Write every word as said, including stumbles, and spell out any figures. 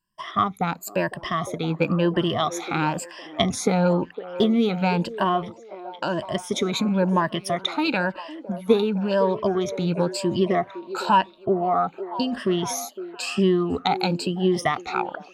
have that spare capacity that nobody else has. And so in the event of a, a situation where markets are tighter, they will always be able to either cut or increase to uh, and to use that power.